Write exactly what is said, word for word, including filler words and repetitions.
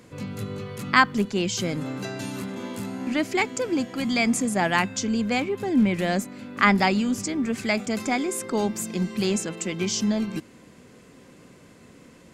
Application. Reflective liquid lenses are actually variable mirrors and are used in reflector telescopes in place of traditional